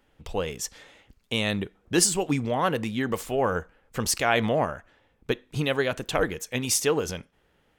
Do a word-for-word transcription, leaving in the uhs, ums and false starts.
plays. And this is what we wanted the year before from Sky Moore, but he never got the targets, and he still isn't